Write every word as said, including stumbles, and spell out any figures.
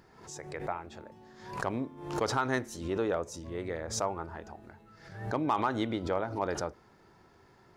食嘅單出嚟。咁個餐廳自己都有自己嘅收銀系統嘅。咁慢慢演變咗咧，我哋就